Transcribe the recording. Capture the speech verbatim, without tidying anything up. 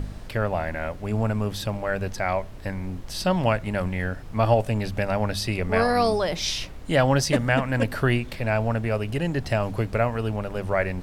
Carolina. We want to move somewhere that's out and somewhat, you know, near. My whole thing has been I want to see a mountain. Rural-ish. Yeah, I want to see a mountain and a creek, and I want to be able to get into town quick, but I don't really want to live right in